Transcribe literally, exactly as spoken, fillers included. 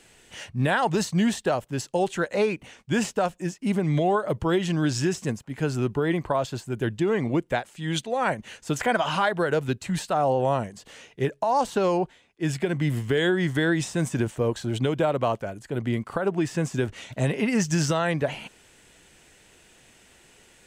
Now this new stuff, this Ultra eight, this stuff is even more abrasion resistance because of the braiding process that they're doing with that fused line. So it's kind of a hybrid of the two style of lines. It also is going to be very, very sensitive, folks. So there's no doubt about that. It's going to be incredibly sensitive, and it is designed to